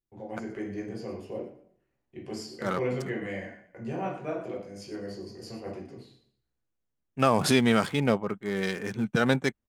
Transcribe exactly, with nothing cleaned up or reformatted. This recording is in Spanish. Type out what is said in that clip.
un poco más dependientes al usual. Y pues es por Claro. eso que me llama tanto la atención esos, esos ratitos. No, sí, me imagino, porque es literalmente